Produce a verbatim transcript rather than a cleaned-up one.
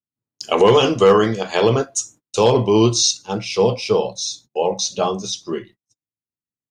A woman wearing a helmet, tall boots and short shorts walks down the street.